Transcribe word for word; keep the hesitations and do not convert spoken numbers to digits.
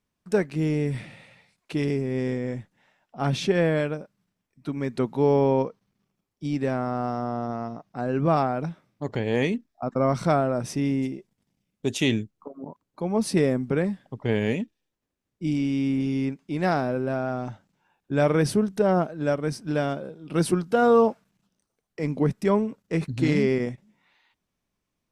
Resulta que, que ayer tú me tocó ir a- al bar Ok, de a trabajar así chill. como, como siempre. Ok. Y, y nada, la, la resulta, la res- la- el resultado en cuestión es Ujú. que